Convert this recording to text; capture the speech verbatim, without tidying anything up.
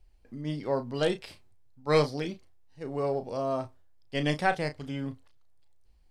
me or Blake Brosley will uh, get in contact with you